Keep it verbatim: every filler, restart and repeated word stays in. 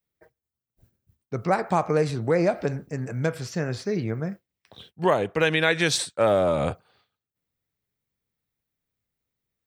the black population is way up in, in Memphis, Tennessee, you know, man? Right. But I mean, I just, uh,